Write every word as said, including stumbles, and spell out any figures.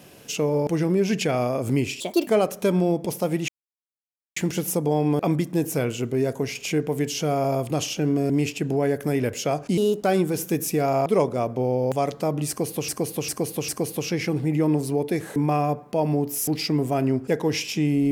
o poziomie życia w mieście. Kilka lat temu postawiliśmy przed sobą ambitny cel, żeby jakość powietrza w naszym mieście była jak najlepsza. I ta inwestycja droga, bo warta blisko sto sześćdziesiąt milionów złotych, ma pomóc w utrzymywaniu jakości